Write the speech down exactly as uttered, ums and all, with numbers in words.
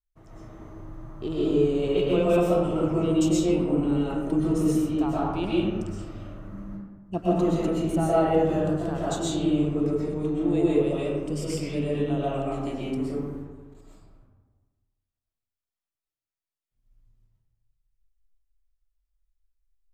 e, e poi ho fatto una cornice con appunto questi tappi. La potete utilizzare per attaccarci quello che vuoi tu e poi appunto scrivere la lavagna dietro.